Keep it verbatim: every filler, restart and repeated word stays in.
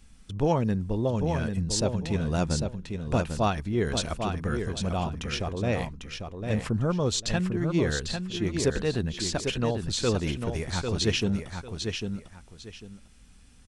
Born in Bologna born in, in seventeen eleven, but five years but after five the birth of Madame du Châtelet, and from her most tender, her years, most tender she exhibited years, an exceptional facility for the acquisition, the acquisition, the acquisition